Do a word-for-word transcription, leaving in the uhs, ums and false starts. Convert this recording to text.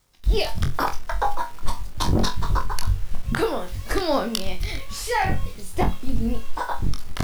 Yeah. Come on, come on, man. Shut up. Stop beating me up.